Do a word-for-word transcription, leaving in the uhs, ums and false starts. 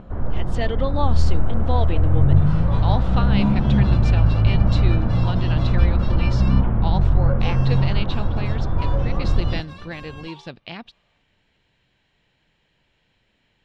had settled a lawsuit involving the woman. All five have turned themselves into London, Ontario police. All four active N H L players had previously been granted leaves of absence.